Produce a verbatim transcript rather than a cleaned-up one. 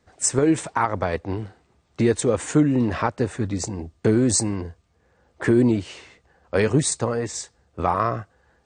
zwölf Arbeiten, die er zu erfüllen hatte für diesen bösen König Eurystheus, war,